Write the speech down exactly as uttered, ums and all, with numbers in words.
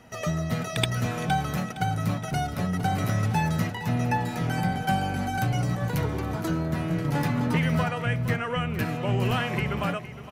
Heave him by the leg in a running bowline, heave him by the